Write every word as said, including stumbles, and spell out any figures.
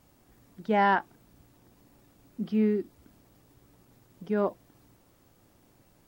ぎゃ、ぎゅ、ぎょ